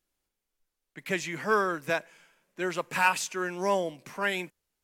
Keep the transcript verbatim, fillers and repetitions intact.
because you heard that there's a pastor in Rome praying